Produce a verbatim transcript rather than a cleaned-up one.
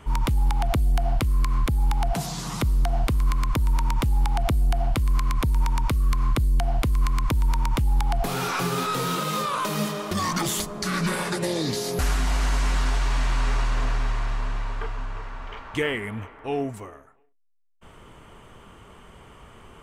Game over.